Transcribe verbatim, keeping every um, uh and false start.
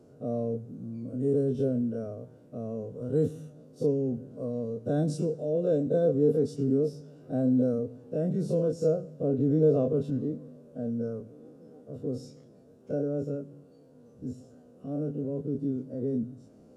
uh, Neeraj and uh, uh, Riff. So uh, thanks to all the entire V F X studios, and uh, thank you so much, sir, for giving us the opportunity. And uh, of course, sir, it's an honor to work with you again.